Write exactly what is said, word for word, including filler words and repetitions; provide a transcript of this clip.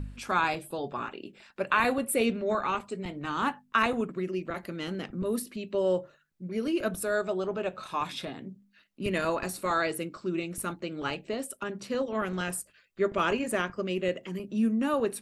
try full body. But I would say more often than not, I would really recommend that most people really observe a little bit of caution, you know, as far as including something like this until or unless your body is acclimated and you know it's